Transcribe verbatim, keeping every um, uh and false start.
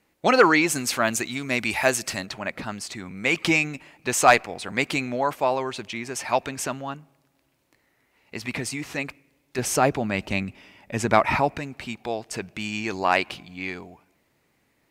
One of the reasons, friends, that you may be hesitant when it comes to making disciples or making more followers of Jesus, helping someone, is because you think disciple making is about helping people to be like you.